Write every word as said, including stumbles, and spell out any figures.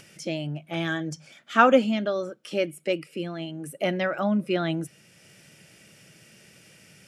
and how to handle kids' big feelings and their own feelings.